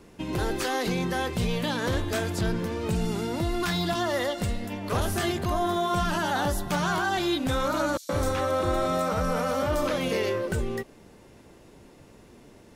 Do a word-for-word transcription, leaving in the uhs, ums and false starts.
नचाहिँदा घृणा गर्छन् मैले कसैको आस पाइन